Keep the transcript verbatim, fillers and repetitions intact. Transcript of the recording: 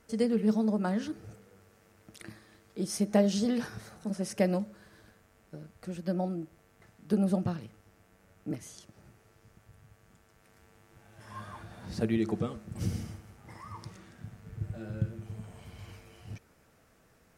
décidé de lui rendre hommage. Et c'est à Gilles Francescano euh, que je demande de nous en parler. Merci. Salut les copains. Euh,